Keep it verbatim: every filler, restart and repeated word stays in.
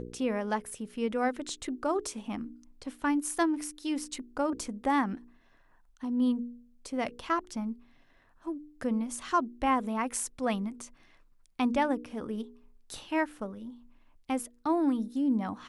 Dear Alexei Fyodorovich, to go to him, to find some excuse to go to them. I mean, to that captain. Oh, goodness, how badly I explain it. And delicately, carefully, as only you know